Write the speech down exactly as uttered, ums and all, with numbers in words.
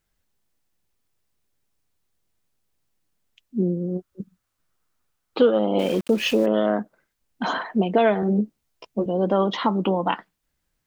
嗯，对，就是啊每个人我觉得都差不多吧。